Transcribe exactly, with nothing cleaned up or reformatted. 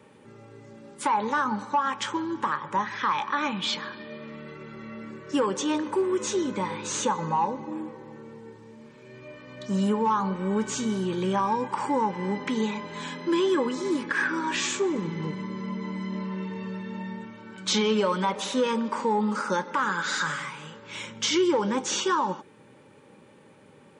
在浪花冲打的海岸上，有间孤寂的小茅屋，一望无际，辽阔无边，没有一棵树木，只有那天空和大海，只有那峭